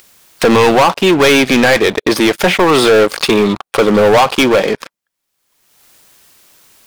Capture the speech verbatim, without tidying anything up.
The Milwaukee Wave United is the official reserve team for the Milwaukee Wave.